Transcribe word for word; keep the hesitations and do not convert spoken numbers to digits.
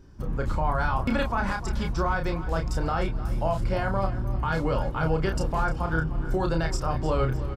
the car out. Even if I have to keep driving like tonight off camera, I will. I will get to five hundred for the next upload.